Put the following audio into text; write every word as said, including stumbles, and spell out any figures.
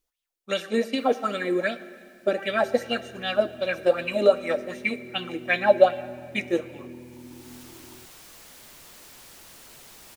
L'església va celebrar perquè va ser seleccionada per esdevenir la diòcesi anglicana de Peterborough.